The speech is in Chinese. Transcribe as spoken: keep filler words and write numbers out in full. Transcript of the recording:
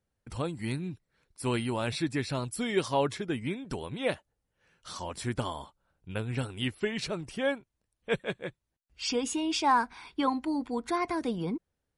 团云，做一碗世界上最好吃的云朵面，好吃到能让你飞上天。蛇先生用布布抓到的云